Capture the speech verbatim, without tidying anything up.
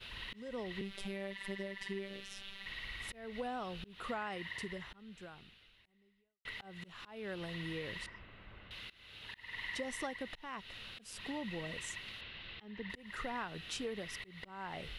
Little we cared for their tears. Farewell, we cried to the humdrum and the yoke of the hireling years. Just like a pack of schoolboys, and the big crowd cheered us goodbye